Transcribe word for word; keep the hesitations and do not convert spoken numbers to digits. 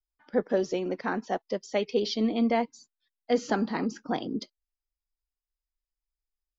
proposing the concept of citation index, as sometimes claimed.